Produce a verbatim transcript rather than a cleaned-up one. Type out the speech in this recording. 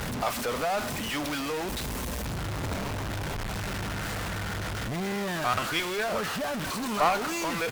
After that, you will load. Yeah. And here we are, back on the